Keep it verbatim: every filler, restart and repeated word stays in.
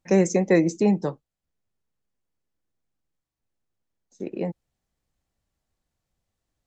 que se siente distinto. Sí,